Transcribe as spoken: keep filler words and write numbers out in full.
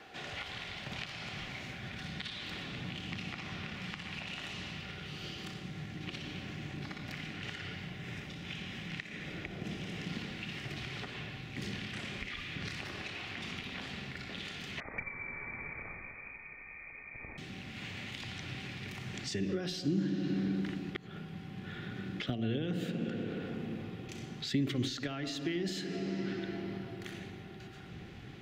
It's interesting. Planet Earth, seen from sky space.